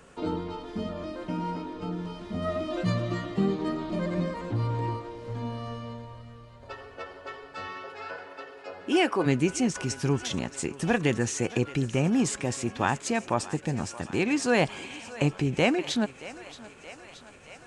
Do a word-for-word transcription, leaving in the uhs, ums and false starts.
Iako medicinski stručnjaci tvrde da se epidemijska situacija postepeno stabilizuje, epidemična